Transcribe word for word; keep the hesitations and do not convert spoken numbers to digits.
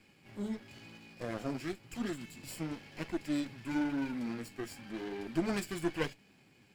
où euh, ranger tous les outils. Ils sont à côté de mon espèce de, de mon espèce de plaque.